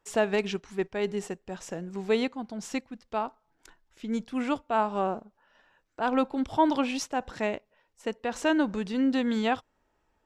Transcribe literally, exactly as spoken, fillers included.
je savais que je ne pouvais pas aider cette personne. Vous voyez, quand on ne s'écoute pas, on finit toujours par, euh, par le comprendre juste après. Cette personne, au bout d'une demi-heure,